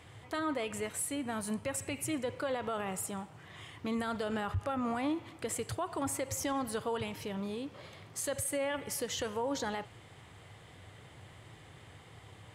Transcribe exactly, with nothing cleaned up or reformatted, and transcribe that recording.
tendent à exercer dans une perspective de collaboration. Mais il n'en demeure pas moins que ces trois conceptions du rôle infirmier s'observent et se chevauchent dans la